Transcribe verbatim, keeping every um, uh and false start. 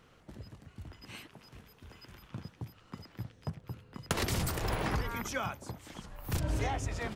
Taking shots. Gas is in.